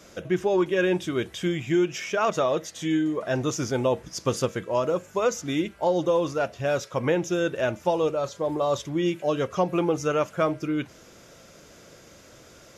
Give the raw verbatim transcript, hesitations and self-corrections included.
But before we get into it, two huge shout outs to, and this is in no specific order. Firstly, all those that has commented and followed us from last week, all your compliments that have come through.